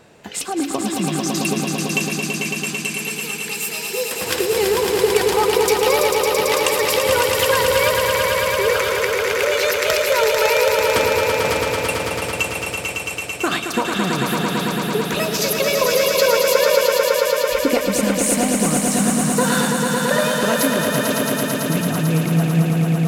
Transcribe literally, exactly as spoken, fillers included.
Islamic Right, what kind of please just give me more to enjoy. People get themselves so much. But I do love it. I mean, I really, I really